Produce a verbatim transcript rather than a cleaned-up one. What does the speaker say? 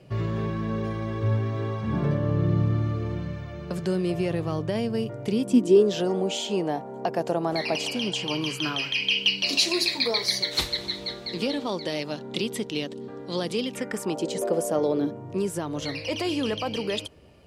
В доме Веры Валдаевой третий день жил мужчина, о котором она почти ничего не знала. Ты чего испугался? Вера Валдаева, тридцать лет, владелица косметического салона, не замужем. Это Юля, подруга.